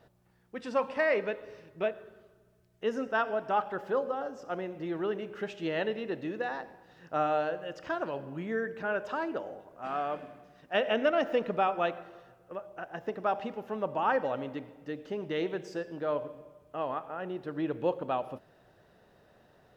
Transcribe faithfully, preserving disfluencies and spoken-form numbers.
which is okay, but but isn't that what Doctor Phil does? I mean, do you really need Christianity to do that? Uh, it's kind of a weird kind of title. Um, and, and then I think about like, I think about people from the Bible. I mean, did, did King David sit and go, oh, I, I need to read a book about